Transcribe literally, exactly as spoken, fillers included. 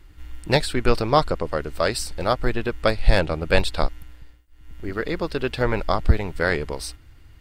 Next, we built a mock-up of our device and operated it by hand on the benchtop. We were able to determine operating variables.